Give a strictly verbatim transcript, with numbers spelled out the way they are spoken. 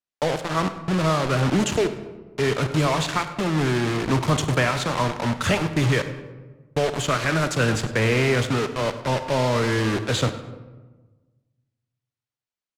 over for ham. Hun har været ham utro, øh, og de har også haft nogle, øh, nogle kontroverser om, omkring det her, hvor så han har taget hende tilbage og sådan noget, og, og, og øh, altså...